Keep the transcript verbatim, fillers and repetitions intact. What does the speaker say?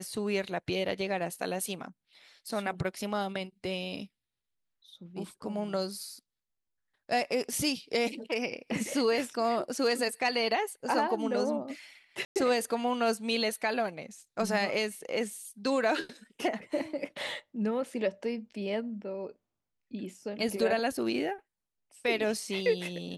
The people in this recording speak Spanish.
subir la piedra, llegar hasta la cima. Son Su- aproximadamente, uf, Subir como como. unos, eh, eh, sí, eh, subes, co- subes escaleras, son Ah, como unos, no. subes como unos mil escalones. O sea, No. es, es duro, No, si lo estoy viendo. Y son, es dura claro, la subida, pero sí. sí.